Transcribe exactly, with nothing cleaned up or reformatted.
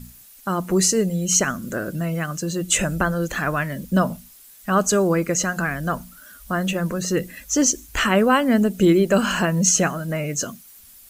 啊、呃，不是你想的那样，就是全班都是台湾人 no， 然后只有我一个香港人 no， 完全不是，是台湾人的比例都很小的那一种。